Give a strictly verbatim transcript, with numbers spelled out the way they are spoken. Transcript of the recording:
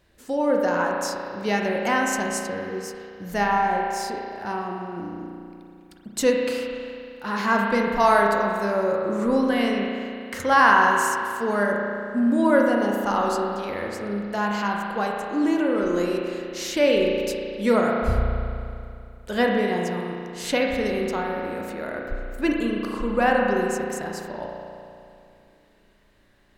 For that, we are their ancestors that um, took, uh, have been part of the ruling class for more than a thousand years, and that have quite literally shaped Europe. Gharbi Nizam shaped the entirety of Europe. It's been incredibly successful.